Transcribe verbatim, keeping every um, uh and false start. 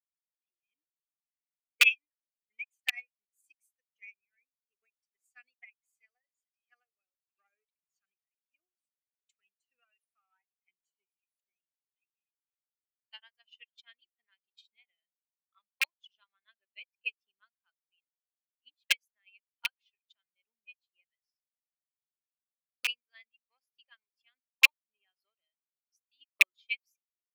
p.m. Then, the next day, the sixth of January, he went to the Sunnybank Cellars at Helliwell Road in Sunnybank Hills between two oh five and two fifteen p.m. Տարածաշրջանի բնակիչները ամբողջ ժամանակը պետք է թիմակ հագվին, ինչպես նաև փակ շրջաններու մեջ ևս։ Քվինզլենդի ոստիկանության փոխլիազորը Ստիվ Գոլշևսկին